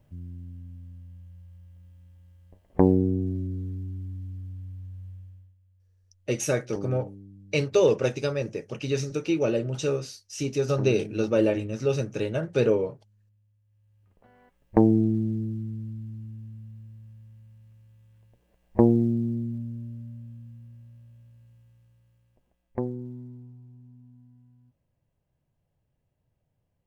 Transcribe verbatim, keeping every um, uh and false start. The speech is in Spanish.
Exacto, como en todo prácticamente, porque yo siento que igual hay muchos sitios donde los bailarines los entrenan, pero